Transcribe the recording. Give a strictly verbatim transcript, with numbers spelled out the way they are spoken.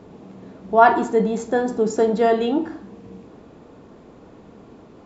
what is the distance to Senja Link?